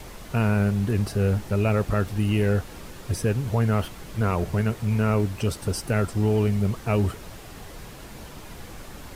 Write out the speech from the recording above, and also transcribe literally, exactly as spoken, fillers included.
and into the latter part of the year, I said, why not now? Why not now just to start rolling them out